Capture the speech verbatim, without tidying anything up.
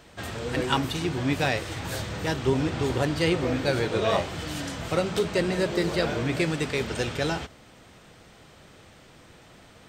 आणि आमची जी भूमिका आहे या दोन्ही दोघांच्याही भूमिका वेगवेगळ्या आहे, परंतु त्यांनी जर त्यांच्या भूमिकेमध्ये काही बदल केला